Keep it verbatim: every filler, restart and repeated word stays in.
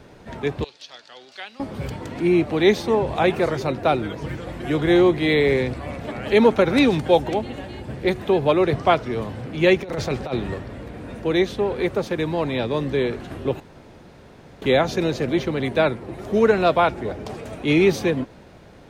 de estos chacabucanos, y por eso hay que resaltarlo. Yo creo que hemos perdido un poco estos valores patrios y hay que resaltarlo. Por eso esta ceremonia donde los que hacen el servicio militar juran la patria y dicen